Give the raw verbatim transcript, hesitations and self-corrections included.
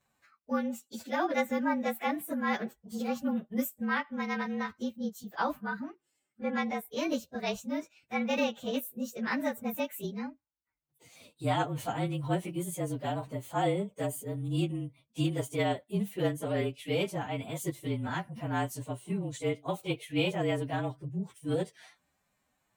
Und ich glaube, dass wenn man das Ganze mal, und die Rechnung müssten Marken meiner Meinung nach definitiv aufmachen, wenn man das ehrlich berechnet, dann wäre der Case nicht im Ansatz mehr sexy, ne? Ja, und vor allen Dingen häufig ist es ja sogar noch der Fall, dass ähm, neben dem, dass der Influencer oder der Creator ein Asset für den Markenkanal zur Verfügung stellt, oft der Creator ja sogar noch gebucht wird